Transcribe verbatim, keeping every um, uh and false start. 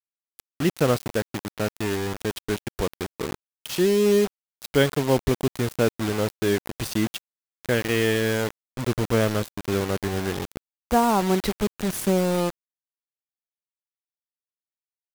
lipsa noastră de activitate în ceea ce privește podcastul. Și sperăm că v-au plăcut insight-urile noastre cu pisici, care, după părerea mea, sunt întotdeauna binevenite. Da, am început să